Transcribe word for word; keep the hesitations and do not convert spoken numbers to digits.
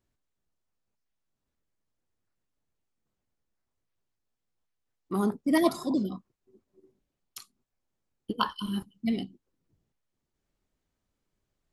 ما هو انت كده هتخوضها. لا هفهمك.